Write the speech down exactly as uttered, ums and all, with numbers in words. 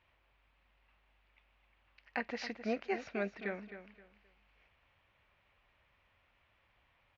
А ты шутник, я смотрю.